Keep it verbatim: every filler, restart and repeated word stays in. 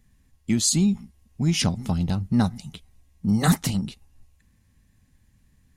You see, we shall find out nothing. Nothing!